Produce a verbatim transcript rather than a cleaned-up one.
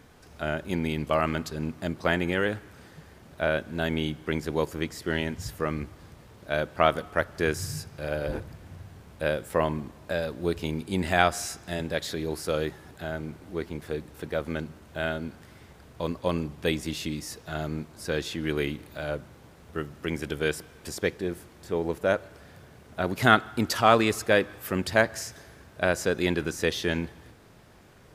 uh, in the environment and, and planning area. Uh, Naomi brings a wealth of experience from uh, private practice, uh, uh, from uh, working in-house and actually also um, working for, for government um, on, on these issues. Um, so she really uh, brings a diverse perspective to all of that. Uh, we can't entirely escape from tax, uh, so at the end of the session